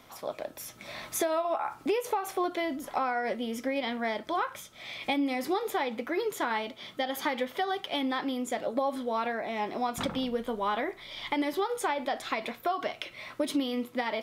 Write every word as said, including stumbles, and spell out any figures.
phospholipids. So these phospholipids are these green and red blocks, and there's one side, the green side, that is hydrophilic, and that means that it loves water and it wants to be with the water. And there's one side that's hydrophobic, which means that it